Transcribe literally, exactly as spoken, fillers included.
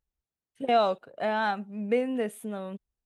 Yok, eee, benim de sınavım